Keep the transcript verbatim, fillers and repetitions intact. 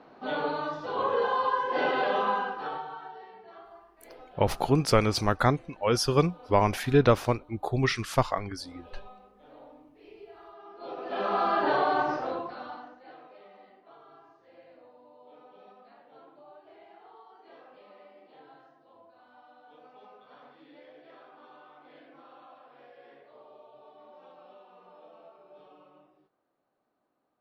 Aufgrund seines markanten Äußeren waren viele davon im komischen Fach angesiedelt.